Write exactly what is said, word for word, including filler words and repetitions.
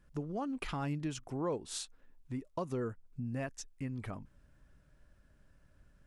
The one kind is gross, the other net income.